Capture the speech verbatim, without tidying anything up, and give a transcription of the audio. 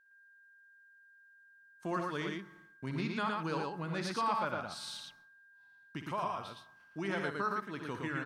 Fourthly, we need not wilt when they scoff at us, because we have a perfectly coherent